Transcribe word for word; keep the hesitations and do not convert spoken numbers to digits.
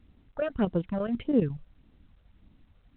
Grandpapa's going too.